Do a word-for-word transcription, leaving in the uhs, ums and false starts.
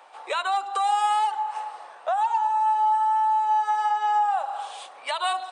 Ya dokter! Ah! Ya dokter!